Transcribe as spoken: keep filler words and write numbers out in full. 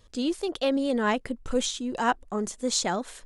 Do you think Emmy and I could push you up onto the shelf?